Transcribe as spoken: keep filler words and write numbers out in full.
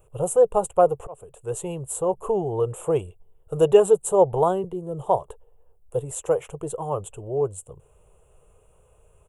But as they passed by the prophet, they seemed so cool and free, and the desert so blinding and hot, that he stretched up his arms towards them.